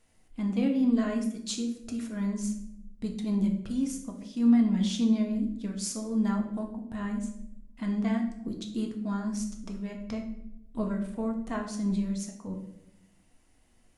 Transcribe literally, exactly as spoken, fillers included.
And therein lies the chief difference between the piece of human machinery your soul now occupies and that which it once directed over four thousand years ago.